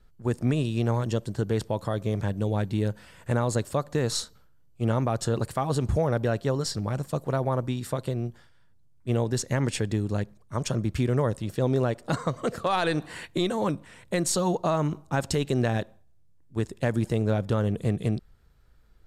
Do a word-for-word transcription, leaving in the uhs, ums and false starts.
with me, you know, I jumped into the baseball card game, had no idea. And I was like, fuck this. You know, I'm about to, like, if I was in porn, I'd be like, yo, listen, why the fuck would I want to be fucking, you know, this amateur dude? Like, I'm trying to be Peter North. You feel me? Like, go out and, you know, and, and so um, I've taken that with everything that I've done. And, and, and